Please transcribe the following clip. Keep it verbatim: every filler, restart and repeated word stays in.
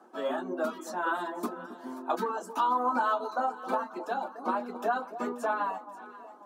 The end of time, I was on, I would look like a duck, like a duck that died.